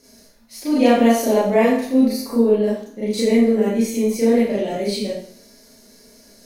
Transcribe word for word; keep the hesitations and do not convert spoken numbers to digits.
Studia presso la Brentwood School, ricevendo una distinzione per la recita.